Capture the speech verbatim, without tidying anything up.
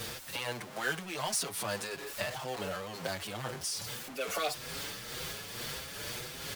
And where do we also find it at home in our own backyards? The pros-